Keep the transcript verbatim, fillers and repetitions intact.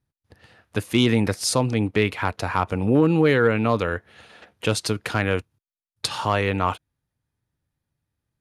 the feeling that something big had to happen one way or another just to kind of tie a knot.